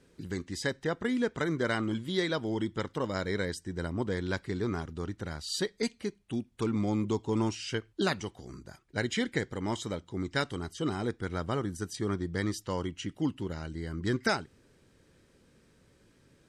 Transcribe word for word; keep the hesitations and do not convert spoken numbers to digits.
Il ventisette aprile prenderanno il via i lavori per trovare i resti della modella che Leonardo ritrasse e che tutto il mondo conosce, la Gioconda. La ricerca è promossa dal Comitato Nazionale per la Valorizzazione dei Beni Storici, Culturali e Ambientali.